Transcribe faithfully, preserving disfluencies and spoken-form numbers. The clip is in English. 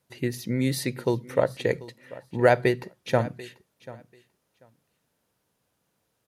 his musical project Rabbit Jump.